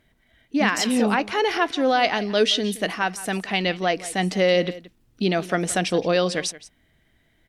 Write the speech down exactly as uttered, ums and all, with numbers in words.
Yeah, and so I kind of have to rely on lotions that have some kind of like scented, you know, from essential oils or